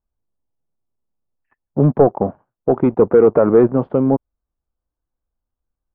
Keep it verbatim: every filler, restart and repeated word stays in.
Un poco, poquito, pero tal vez no estoy muy